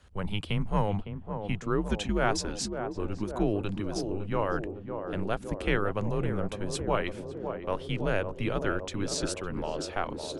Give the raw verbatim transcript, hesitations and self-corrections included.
When he came home, he drove the two asses, loaded with gold, into his little yard, and left the care of unloading them to his wife, while he led the other to his sister-in-law's house.